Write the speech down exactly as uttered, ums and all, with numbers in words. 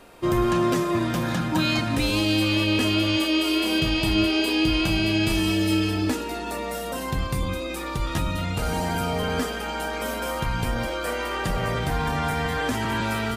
with me.